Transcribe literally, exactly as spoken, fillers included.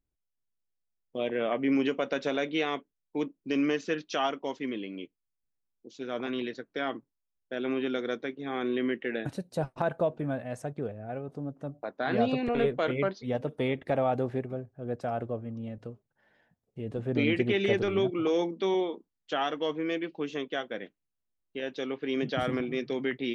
पर अभी मुझे पता चला कि आपको दिन में सिर्फ चार कॉफी मिलेंगी, उससे ज्यादा नहीं ले सकते आप। पहले मुझे लग रहा था कि हाँ अनलिमिटेड है। अच्छा, चार कॉपी में ऐसा क्यों है यार? वो तो मतलब पता या तो नहीं उन्होंने पे, पर पेट पर या तो पेट करवा दो फिर, पर अगर चार कॉपी नहीं है तो ये तो फिर उनकी पेड़ के लिए दिक्कत तो हुई लोग ना। लोग तो चार कॉफी में भी खुश हैं, क्या करें। क्या चलो फ्री में चार मिल रही है तो भी ठीक